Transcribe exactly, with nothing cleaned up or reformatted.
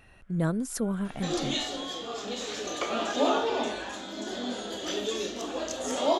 None saw her enter.